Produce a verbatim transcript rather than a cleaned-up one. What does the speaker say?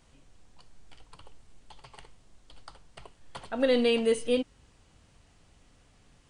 I'm going to name this in